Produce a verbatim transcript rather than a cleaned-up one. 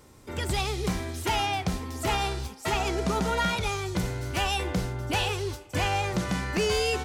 Sen, sen, sen, sen, kukulainen, sen, sen, sen, viit,